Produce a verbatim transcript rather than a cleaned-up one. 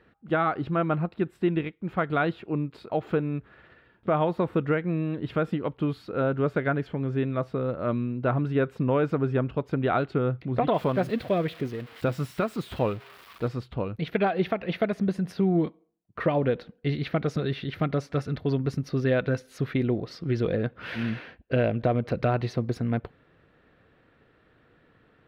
ja, ich meine, man hat jetzt den direkten Vergleich und auch wenn bei House of the Dragon, ich weiß nicht, ob du es, äh, du hast ja gar nichts von gesehen, Lasse, ähm, da haben sie jetzt ein neues, aber sie haben trotzdem die alte Musik doch, doch, von... das Intro habe ich gesehen. Das ist, das ist toll. Das ist toll. Ich, da, ich, fand, ich fand das ein bisschen zu crowded. Ich, ich fand, das, ich, ich fand das, das Intro so ein bisschen zu sehr, da ist zu viel los, visuell. Mhm. Ähm, damit, da hatte ich so ein bisschen mein Problem.